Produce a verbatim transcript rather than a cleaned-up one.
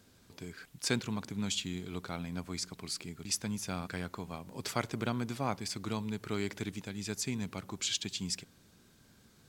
Centrum Aktywności Lokalnej na Wojska Polskiego i stanica kajakowa. Otwarte Bramy dwa to jest ogromny projekt rewitalizacyjny Parku Przyszczecińskiego.